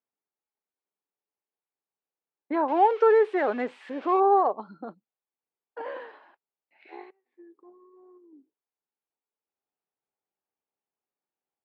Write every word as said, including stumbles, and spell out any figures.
いや、ほんとですよね、すご。へえ、すごい。